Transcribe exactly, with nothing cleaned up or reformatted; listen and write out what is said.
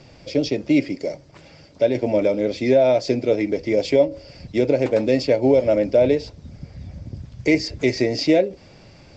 científica, tales como la universidad, centros de investigación y otras dependencias gubernamentales, es esencial